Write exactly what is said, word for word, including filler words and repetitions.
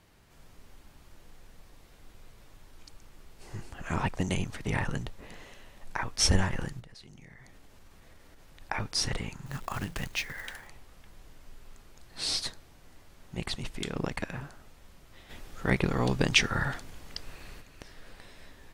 I like the name for the island. Outset Island, as in you're outsetting on adventure. Just makes me feel like a regular old adventurer.